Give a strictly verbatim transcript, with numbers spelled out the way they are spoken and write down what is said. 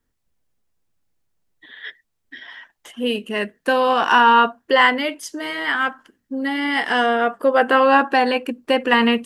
ठीक है, तो आ, प्लैनेट्स में आपने आ, आपको पता होगा पहले कितने प्लैनेट्स